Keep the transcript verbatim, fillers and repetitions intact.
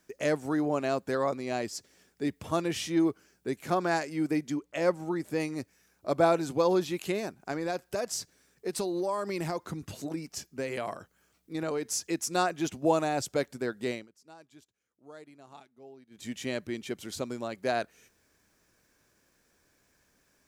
everyone out there on the ice. They punish you. They come at you. They do everything about as well as you can. I mean, that that's it's alarming how complete they are. You know, it's it's not just one aspect of their game. It's not just riding a hot goalie to two championships or something like that.